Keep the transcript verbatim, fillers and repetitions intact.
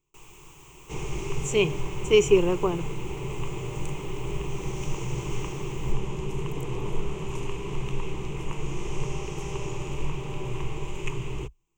Sí, sí, sí, recuerdo.